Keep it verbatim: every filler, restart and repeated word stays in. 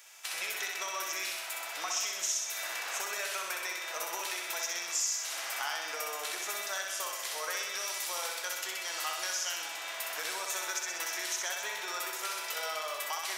New technology, machines, fully automatic, robotic machines, and uh, different types of range of uh, testing and harness and the reverse testing machines catering to the different uh, market